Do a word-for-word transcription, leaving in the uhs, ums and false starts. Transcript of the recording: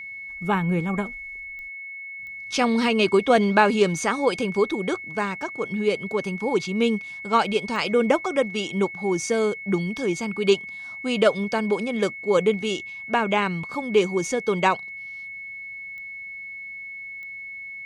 và người lao động. Trong hai ngày cuối tuần, Bảo hiểm xã hội thành phố Thủ Đức và các quận huyện của thành phố Hồ Chí Minh gọi điện thoại đôn đốc các đơn vị nộp hồ sơ đúng thời gian quy định, huy động toàn bộ nhân lực của đơn vị, bảo đảm không để hồ sơ tồn đọng.